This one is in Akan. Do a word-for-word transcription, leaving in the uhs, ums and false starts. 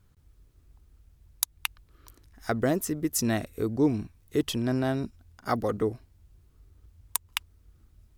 Aberanteɛ bi tena aguam retu ne nan abɔ do.